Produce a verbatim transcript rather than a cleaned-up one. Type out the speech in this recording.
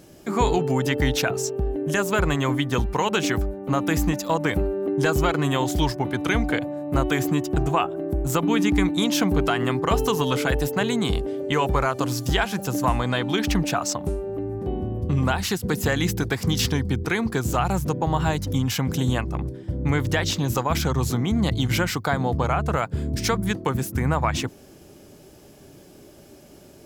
його у будь-який час. Для звернення у відділ продажів натисніть один. Для звернення у службу підтримки натисніть два. За будь-яким іншим питанням просто залишайтесь на лінії, і оператор зв'яжеться з вами найближчим часом. Наші спеціалісти технічної підтримки зараз допомагають іншим клієнтам. Ми вдячні за ваше розуміння і вже шукаємо оператора, щоб відповісти на ваші питання.